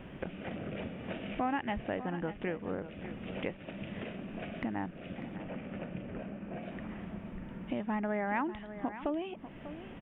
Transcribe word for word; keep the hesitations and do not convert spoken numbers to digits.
Well, not necessarily going to go through. We're just going to find a way around, hopefully.